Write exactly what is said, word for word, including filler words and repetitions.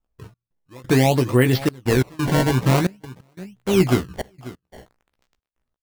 Do all the greatest innovations have in common? Agents.